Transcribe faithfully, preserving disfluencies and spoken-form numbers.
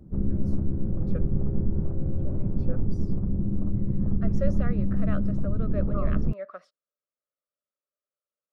Tip, Jenny tips. I'm so sorry you cut out just a little bit when oh. you're asking your question.